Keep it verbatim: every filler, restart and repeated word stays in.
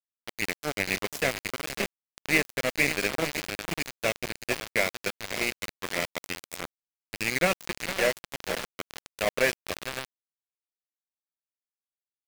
come negozianti come riescano a vendere molti pubblicità per il dedicato nei programma fissa. Vi ringrazio e vi auguro. Ciao, a presto.